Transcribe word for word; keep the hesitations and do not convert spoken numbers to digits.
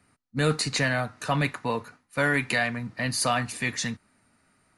Multi-genre, comic book, furry gaming, and science fiction.